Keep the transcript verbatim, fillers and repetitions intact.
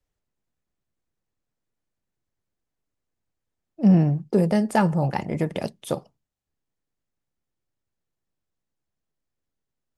嗯，对，但帐篷感觉就比较重。